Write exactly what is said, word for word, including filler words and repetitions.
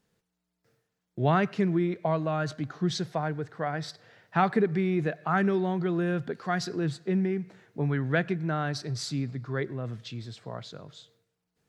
Why can we, our lives, be crucified with Christ? How could it be that I no longer live, but Christ that lives in me? When we recognize and see the great love of Jesus for ourselves.